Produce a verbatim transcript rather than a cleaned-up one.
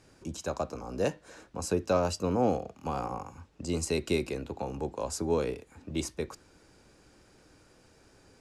生きた方なんで、まあ、そういった人の、まあ、人生経験とかも僕はすごいリスペクト